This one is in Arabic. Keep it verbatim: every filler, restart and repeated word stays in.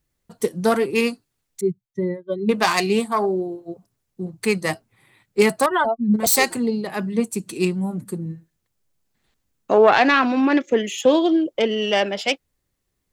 تقدري ايه تتغلبي عليها و... وكده. يا ترى المشاكل اللي قابلتك ايه ممكن؟ هو انا عموما في الشغل المشاكل